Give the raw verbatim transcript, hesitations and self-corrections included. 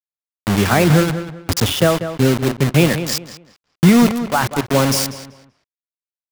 Behind her is a shelf filled with containers, huge plastic ones